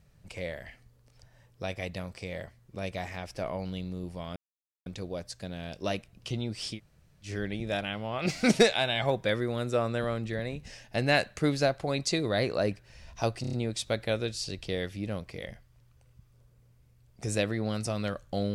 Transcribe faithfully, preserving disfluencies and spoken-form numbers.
care. Like, I don't care. Like, I have to only move on to what's gonna, like, can you hear the journey that I'm on? And I hope everyone's on their own journey. And that proves that point too, right? Like, how can you expect others to care if you don't care? Because everyone's on their own